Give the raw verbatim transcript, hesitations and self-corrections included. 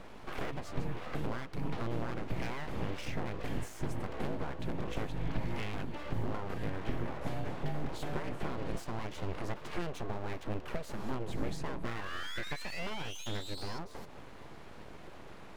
This is wrapping a lot of hair and ensuring consistent indoor temperatures and lower energy bills. Spray foam insulation is a tangible way to increase a home's resale value because it lowers energy bills.